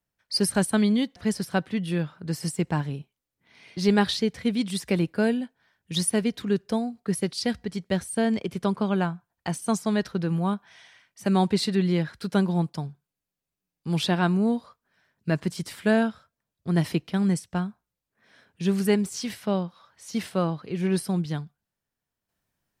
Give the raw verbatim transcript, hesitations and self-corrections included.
Ce sera cinq minutes, après ce sera plus dur de se séparer. J'ai marché très vite jusqu'à l'école. Je savais tout le temps que cette chère petite personne était encore là, à cinq cents mètres de moi. Ça m'a empêché de lire tout un grand temps. Mon cher amour, ma petite fleur, on n'a fait qu'un, n'est-ce pas? Je vous aime si fort, si fort, et je le sens bien.